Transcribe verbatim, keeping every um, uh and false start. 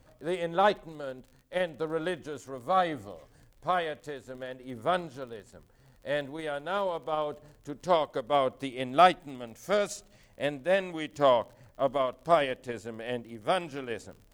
the Enlightenment and the religious revival, pietism and evangelism. And we are now about to talk about the Enlightenment first, and then we talk about pietism and evangelism.